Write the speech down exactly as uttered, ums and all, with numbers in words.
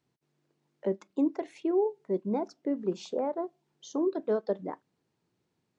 It ynterview wurdt net publisearre sûnder dat er de